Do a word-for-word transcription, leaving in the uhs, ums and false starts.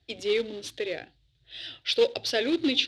идею монастыря, что абсолютный